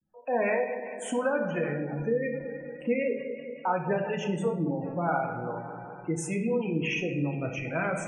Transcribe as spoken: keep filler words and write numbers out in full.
è sulla gente che ha già deciso di non farlo, che si riunisce, di non vaccinarsi.